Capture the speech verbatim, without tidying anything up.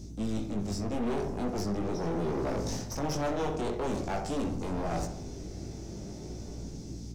y imprescindible, imprescindible con el medio rural. Estamos hablando que hoy aquí en la